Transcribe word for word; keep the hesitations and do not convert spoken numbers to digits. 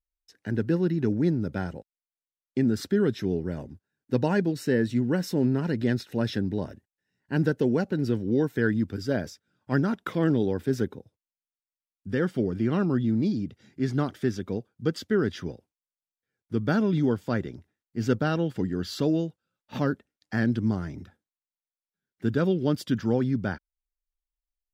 and ability to win the battle. In the spiritual realm, the Bible says you wrestle not against flesh and blood, and that the weapons of warfare you possess are not carnal or physical. Therefore, the armor you need is not physical, but spiritual. The battle you are fighting is a battle for your soul, heart, and mind. The devil wants to draw you back.